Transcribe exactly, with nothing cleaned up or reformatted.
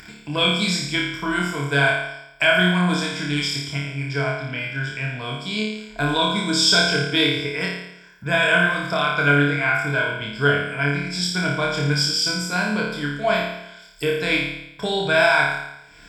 Loki's a good proof of that. Everyone was introduced to Kang and Jonathan Majors in Loki, and Loki was such a big hit that everyone thought that everything after that would be great. And I think it's just been a bunch of misses since then, but to your point, if they pull back